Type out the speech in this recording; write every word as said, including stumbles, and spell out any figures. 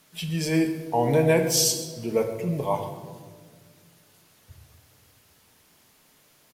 Utilisé en nénètses de la toundra.